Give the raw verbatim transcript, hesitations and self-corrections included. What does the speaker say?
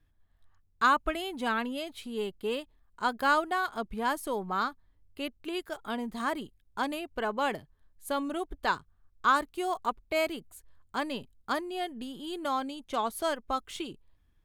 આપણે જાણીએ છીએ કે, અગાઉના અભ્યાસોમાં, કેટલીક અણધારી અને પ્રબળ, સમરુપતા આર્કીયોઅપટેરીક્સ અને અન્ય ડીઈનોની ચોસર પક્ષી.